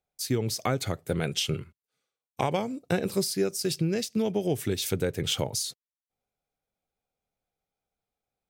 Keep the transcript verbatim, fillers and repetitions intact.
Beziehungsalltag der Menschen. Aber er interessiert sich nicht nur beruflich für Dating-Shows.